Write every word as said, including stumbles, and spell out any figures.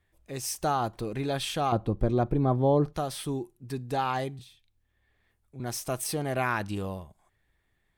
è stato rilasciato per la prima volta su The Dige, una stazione radio